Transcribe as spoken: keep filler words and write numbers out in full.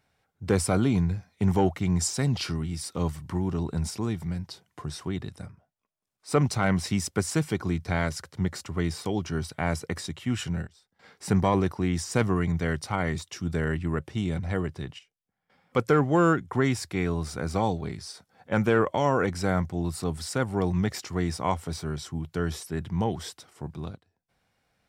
Dessalines, invoking centuries of brutal enslavement, persuaded them. Sometimes he specifically tasked mixed-race soldiers as executioners, symbolically severing their ties to their European heritage. But there were grayscales as always, and there are examples of several mixed-race officers who thirsted most for blood.